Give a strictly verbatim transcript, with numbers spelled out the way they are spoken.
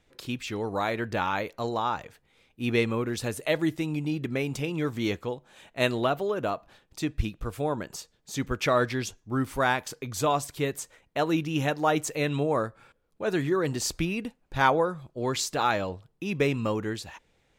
keeps your ride or die alive. eBay Motors has everything you need to maintain your vehicle and level it up to peak performance. Superchargers, roof racks, exhaust kits, L E D headlights, and more. Whether you're into speed, power, or style, eBay Motors